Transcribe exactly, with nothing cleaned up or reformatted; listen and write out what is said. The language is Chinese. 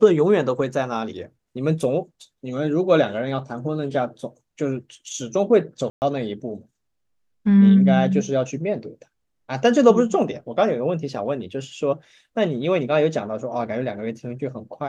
盾永远都会在那里。你们总，你们如果两个人要谈婚论嫁，总就是始终会走到那一步，你应该就是要去面对它啊。但这都不是重点。我刚刚有个问题想问你，就是说，那你因为你刚刚有讲到说，哦，感觉两个人听上去很快